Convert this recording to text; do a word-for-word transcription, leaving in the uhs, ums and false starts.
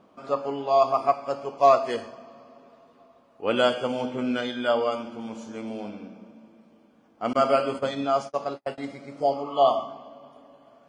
اتقوا الله حق تقاته ولا تموتن إلا وأنتم مسلمون. أما بعد، فإن أصدق الحديث كتاب الله،